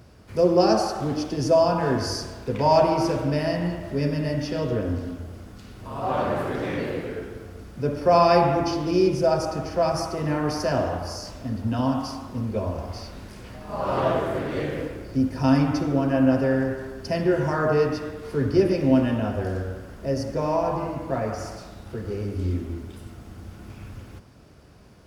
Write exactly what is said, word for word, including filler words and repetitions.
The lust which dishonors the bodies of men, women, and children. I forgive you. The pride which leads us to trust in ourselves and not in God. I forgive. Be kind to one another, tender-hearted, forgiving one another, as God in Christ forgave you.